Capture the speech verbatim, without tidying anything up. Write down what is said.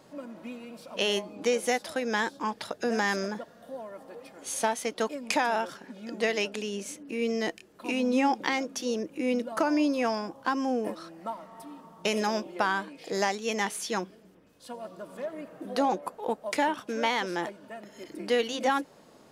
et des êtres humains entre eux-mêmes. Ça, c'est au cœur de l'Église, une union intime, une communion, amour, et non pas l'aliénation. Donc, au cœur même de l'identité